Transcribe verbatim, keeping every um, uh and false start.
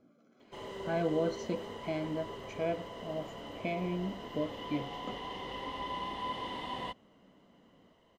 I was sick and tired of hearing about it.